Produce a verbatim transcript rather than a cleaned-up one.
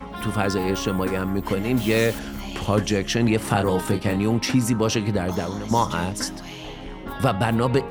تو فضای اجتماعی هم میکنیم یه پروجکشن، یه فرافکنی، اون چیزی باشه که در درون ما هست و بنا به